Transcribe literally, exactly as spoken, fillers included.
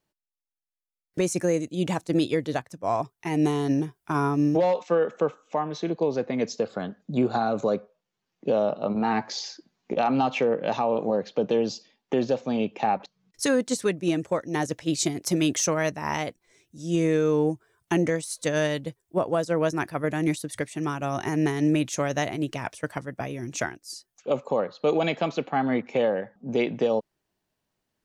basically you'd have to meet your deductible, and then um well for for pharmaceuticals I think it's different. You have like uh, a max, I'm not sure how it works, but there's there's definitely caps. So it just would be important as a patient to make sure that you understood what was or was not covered on your subscription model, and then made sure that any gaps were covered by your insurance. Of course. But when it comes to primary care, they, they'll